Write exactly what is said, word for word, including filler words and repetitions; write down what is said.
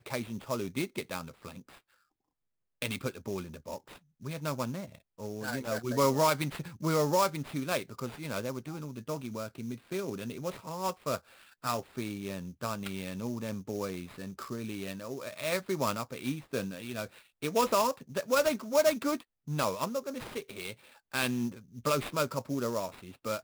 occasion Tolu did get down the flanks and he put the ball in the box, we had no one there. Or, no, you know, exactly. we were arriving to, we were arriving too late because, you know, they were doing all the doggy work in midfield, and it was hard for Alfie and Dunny and all them boys and Crilly and all, everyone up at Eastern. You know, it was hard. Were they, were they good? No, I'm not going to sit here and blow smoke up all their asses, but